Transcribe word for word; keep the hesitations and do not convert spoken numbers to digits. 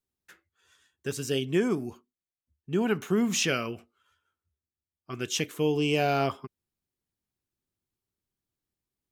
This is a new, new and improved show on the Chick Foley. Uh,